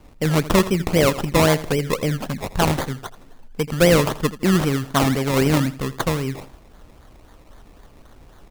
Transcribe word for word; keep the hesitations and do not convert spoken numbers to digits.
and had taken care to barricade the entrance passage, that whales could easily find a way in if they chose.